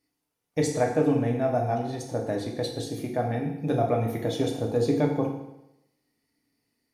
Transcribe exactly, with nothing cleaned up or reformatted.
Es tracta d'una eina d'anàlisi estratègica específicament de la planificació estratègica corporativa.